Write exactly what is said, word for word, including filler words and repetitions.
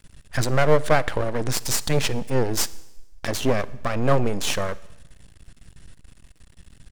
As a matter of fact, however, this distinction is, as yet, by no means sharp.